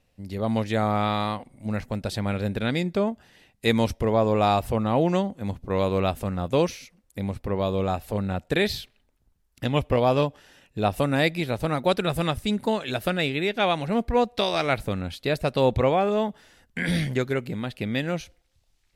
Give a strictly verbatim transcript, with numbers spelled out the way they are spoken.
Llevamos ya unas cuantas semanas de entrenamiento. Hemos probado la zona uno, hemos probado la zona dos, hemos probado la zona tres, hemos probado la zona X, la zona cuatro, la zona cinco, la zona Y. Vamos, hemos probado todas las zonas. Ya está todo probado. Yo creo que más que menos